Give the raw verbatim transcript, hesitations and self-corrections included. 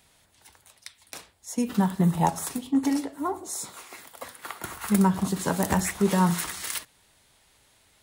Sieht nach einem herbstlichen Bild aus. Wir machen es jetzt aber erst wieder